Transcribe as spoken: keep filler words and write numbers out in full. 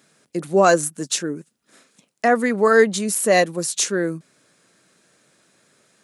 It was the truth. Every word you said was true.